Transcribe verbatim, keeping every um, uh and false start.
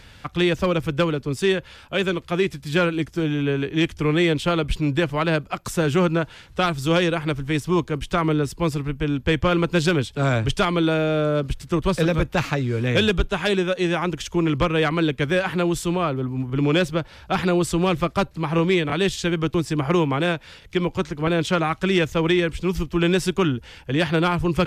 عقلية ثورة في الدولة التونسية. أيضا قضية التجارة الإلكترونية إن شاء الله باش ندافعوا عليها بأقصى جهدنا. تعرف زهير احنا في الفيسبوك باش تعمل سبونسر بالباي بال ما تنجمش آه. باش تعمل باش توصل إلا بالتحيل إلا بالتحيل إذا إذا عندك شكون البرة يعمل لك كذا. احنا والصومال بالمناسبة احنا والصومال فقط محرومين. علاش الشباب التونسي محروم؟ معناها كما قلت لك معناها إن شاء الله عقلية ثورية باش نثبتوا للناس الكل اللي احنا نعرفوا